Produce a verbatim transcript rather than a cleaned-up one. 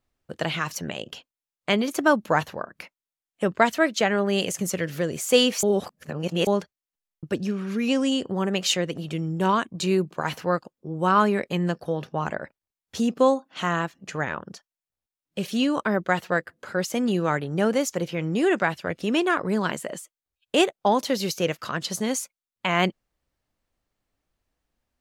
that I have to make. And it's about breath work. You know, breath work generally is considered really safe. Oh, I'm getting old. But you really want to make sure that you do not do breath work while you're in the cold water. People have drowned. If you are a breathwork person, you already know this, but if you're new to breathwork, you may not realize this. It alters your state of consciousness and